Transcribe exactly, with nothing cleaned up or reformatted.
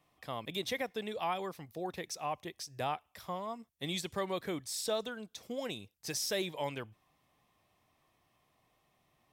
com. Again, check out the new eyewear from vortex optics dot com and use the promo code Southern twenty to save on their